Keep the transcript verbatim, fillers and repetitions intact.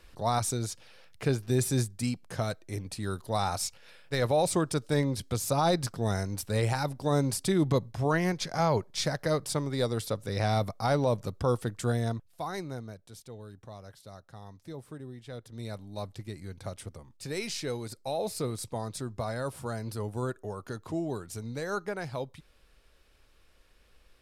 glasses, because this is deep cut into your glass. They have all sorts of things besides Glens. They have Glens too, but branch out. Check out some of the other stuff they have. I love the Perfect Dram. Find them at distillery products dot com. Feel free to reach out to me. I'd love to get you in touch with them. Today's show is also sponsored by our friends over at Orca Coolers, and they're going to help you.